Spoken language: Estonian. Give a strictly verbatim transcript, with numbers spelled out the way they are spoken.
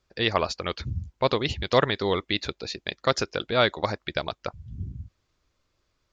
ei halastanud. Paduvihm ja tormituul piitsutasid neid katsetel peaaegu vahet pidamata.